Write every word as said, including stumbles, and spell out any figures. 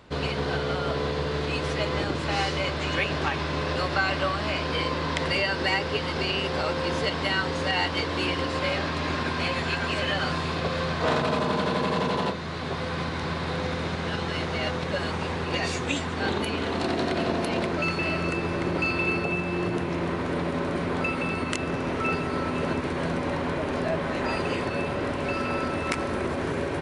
Get a uh, keep sitting outside that street like nobody don't have it. Lay back in the bed because you sit down inside that bed yourself and you get up. Don't let that plug if you got sweet something.